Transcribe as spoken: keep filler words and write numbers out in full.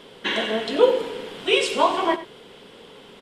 Further ado, please welcome our